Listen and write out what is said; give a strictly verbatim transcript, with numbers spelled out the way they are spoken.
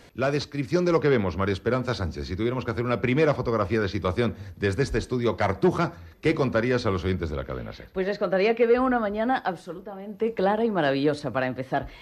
La descripción de lo que vemos, María Esperanza Sánchez, si tuviéramos que hacer una primera fotografía de situación desde este estudio Cartuja, ¿qué contarías a los oyentes de la cadena SER? Pues les contaría que veo una mañana absolutamente clara y maravillosa, para empezar.